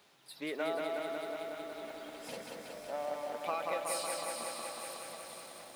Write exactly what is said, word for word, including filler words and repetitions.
It's Vietnam. Uh, pockets.